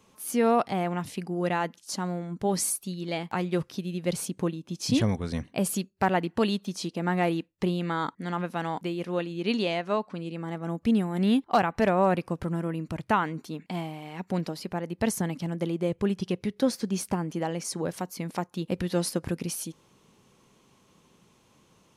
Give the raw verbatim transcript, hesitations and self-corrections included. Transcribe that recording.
Ezio è una figura, diciamo, un po' ostile agli occhi di diversi politici. Diciamo così. E si parla di politici che magari prima non avevano dei ruoli di rilievo, quindi rimanevano opinioni, ora però ricoprono ruoli importanti. E appunto si parla di persone che hanno delle idee politiche piuttosto distanti dalle sue. Fazio infatti è piuttosto progressista.